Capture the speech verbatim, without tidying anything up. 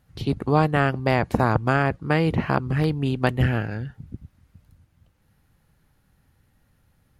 คิดว่านางแบบสามารถไม่ทำให้มีปัญหา